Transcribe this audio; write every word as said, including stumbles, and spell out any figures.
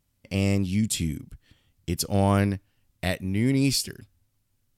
and YouTube. It's on at noon Eastern.